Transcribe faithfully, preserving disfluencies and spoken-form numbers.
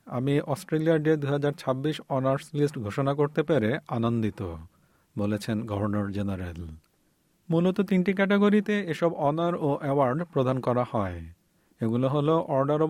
আমি অস্ট্রেলিয়ার ডে দুই হাজার ছাব্বিশ অনার্স লিস্ট ঘোষণা করতে পেরে আনন্দিত, বলেছেন গভর্নর জেনারেল। মূলত তিনটি ক্যাটাগরিতে এসব অনার ও অ্যাওয়ার্ড প্রদান করা হয়। এগুলো হলো অর্ডার অব